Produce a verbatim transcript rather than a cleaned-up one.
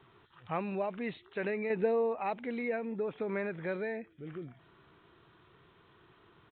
हम वापिस चढ़ेंगे, जो आपके लिए हम दोस्तों मेहनत कर रहे हैं। बिल्कुल।